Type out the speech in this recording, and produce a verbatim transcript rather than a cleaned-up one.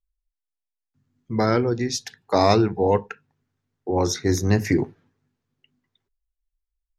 Biologist Carl Vogt was his nephew.